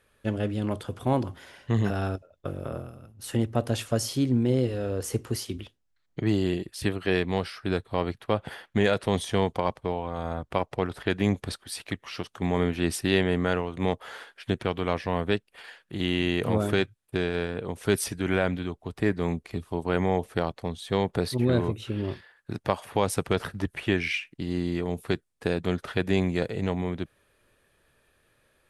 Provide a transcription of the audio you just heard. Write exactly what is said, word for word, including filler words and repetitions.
J'aimerais bien l'entreprendre. Mhm. Euh, euh, ce n'est pas tâche facile, mais euh, c'est possible. Oui, c'est vrai, moi je suis d'accord avec toi, mais attention par rapport à, par rapport au trading, parce que c'est quelque chose que moi-même j'ai essayé, mais malheureusement je n'ai perdu de l'argent avec. Et en Ouais, fait, euh, en fait c'est de l'âme de deux côtés, donc il faut vraiment faire attention parce ouais, que effectivement. parfois ça peut être des pièges. Et en fait, euh, dans le trading, il y a énormément de